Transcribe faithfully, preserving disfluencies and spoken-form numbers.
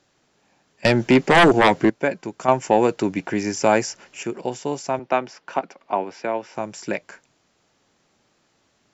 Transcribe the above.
and people who are prepared to come forward to be criticised should also sometimes cut ourselves some slack